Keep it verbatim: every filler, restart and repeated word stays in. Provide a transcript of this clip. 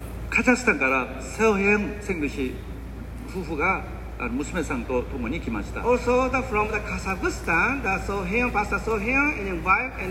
カザフスタンからセオヘン宣教師夫婦が娘さんと共に来ました。Also, the, from the Kazakhstan, the Sohyang, Pastor Sohyang and his wife and